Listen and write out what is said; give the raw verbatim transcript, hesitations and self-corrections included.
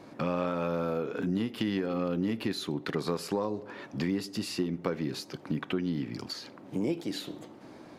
Некий, некий суд разослал двести семь повесток, никто не явился. Некий суд?